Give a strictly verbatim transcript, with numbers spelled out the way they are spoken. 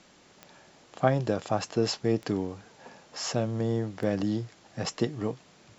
find the fastest way to Valley Estate Road